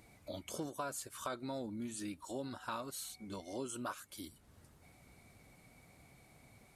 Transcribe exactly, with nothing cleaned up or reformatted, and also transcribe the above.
On trouvera ces fragments au musée Groam House de Rosemarkie.